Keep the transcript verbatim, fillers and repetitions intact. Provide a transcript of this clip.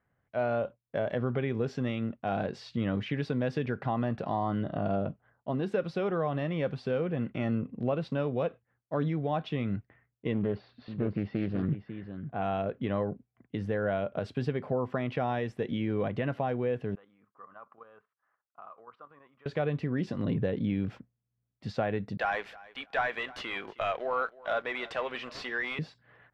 uh, uh, everybody listening, uh, you know, shoot us a message or comment on uh, on this episode or on any episode, and, and let us know what are you watching in this spooky season. season. Uh, you know, is there a, a specific horror franchise that you identify with or that you've grown up with, uh, or something that you just got into recently that you've decided to dive deep dive into, uh, or uh, maybe a television series